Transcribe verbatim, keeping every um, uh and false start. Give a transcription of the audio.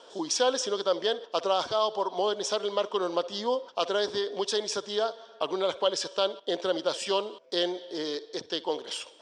judiciales, sino que también ha trabajado por modernizar el marco normativo a través de muchas iniciativas, algunas de las cuales están en tramitación en eh, este Congreso.